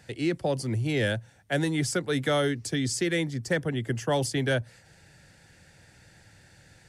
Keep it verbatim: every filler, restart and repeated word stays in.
earpods in here, and then you simply go to your settings, you tap on your control center,